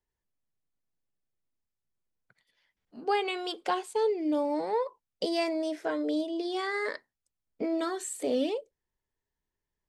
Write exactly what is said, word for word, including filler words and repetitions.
Bueno, en mi casa no, y en mi familia no sé.